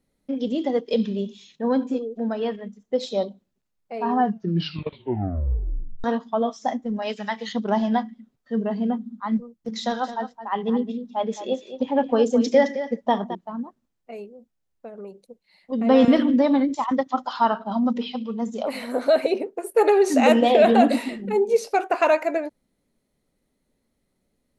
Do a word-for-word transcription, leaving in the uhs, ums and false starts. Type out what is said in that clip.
جديد هتتقبلي. لو انت مم. مميزه، انت سبيشال، ايوه. فاهمه؟ انت مش مشغله خلاص، لا انت مميزه، معاكي خبره هنا، خبره هنا، عندك مم. شغف، عايزه تتعلمي، مش عارف ايه، دي حاجه كويسه، انت كده تتاخدي، فاهمه؟ ايوه فاهميكي. وتبين انا لهم دايما ان انت عندك فرط حركه، هم بيحبوا الناس دي قوي. ايوه بس انا مش اقسم بالله قادره. بيموتوا ما فيهم. عنديش فرط حركه انا.